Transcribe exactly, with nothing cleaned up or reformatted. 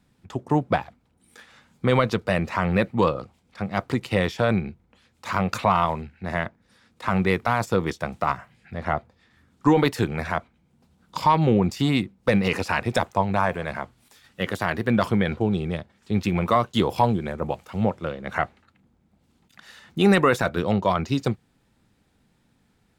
ทุกรูปแบบไม่ว่าจะเป็นทางเน็ตเวิร์กทางแอปพลิเคชันทางคลาวด์นะฮะทาง Data Service ต่างๆนะครับรวมไปถึงนะครับข้อมูลที่เป็นเอกสารที่จับต้องได้ด้วยนะครับเอกสารที่เป็นด็อกิเมนต์พวกนี้เนี่ยจริงๆมันก็เกี่ยวข้องอยู่ในระบบทั้งหมดเลยนะครับยิ่งในบริษัทหรือองค์กรที่